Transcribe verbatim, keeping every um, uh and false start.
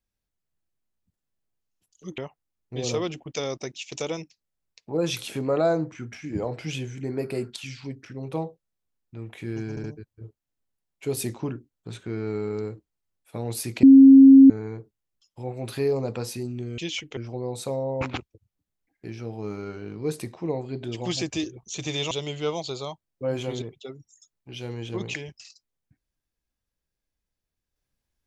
Ok. Mais ça Voilà. va, du coup, t'as, t'as kiffé ta LAN? Ouais, j'ai kiffé ma LAN, puis, puis- en plus j'ai vu les mecs avec qui je jouais depuis longtemps. Donc, euh, Mhm. tu vois, c'est cool. Parce que, enfin, on s'est euh, rencontrés, on a passé une Ok, super. journée ensemble. Et genre, euh, ouais, c'était cool en vrai de Du coup, rencontrer. c'était, c'était des gens que j'ai jamais vus avant, c'est ça? Ouais, Ou tu les as jamais, plus qu'à vus? jamais, jamais. Ok.